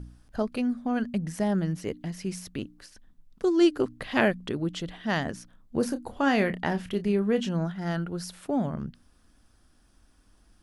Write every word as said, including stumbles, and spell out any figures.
Tulkinghorn examines it as he speaks. The legal character which it has was acquired after the original hand was formed.